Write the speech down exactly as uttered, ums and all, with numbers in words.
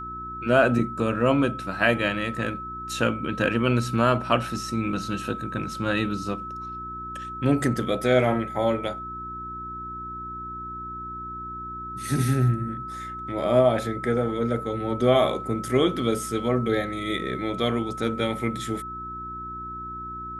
لا دي اتكرمت في حاجة، يعني هي كانت شاب تقريبا اسمها بحرف السين، بس مش فاكر كان اسمها ايه بالظبط. ممكن تبقى طايرة عن الحوار ده. ما اه عشان كده بقول لك هو موضوع كنترولد، بس برضه يعني موضوع الروبوتات ده المفروض يشوف.